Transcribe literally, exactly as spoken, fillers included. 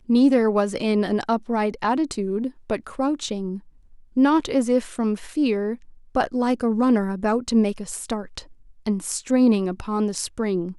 Neither was in an upright attitude, but crouching, not as if from fear, but like a runner about to make a start, and straining upon the spring.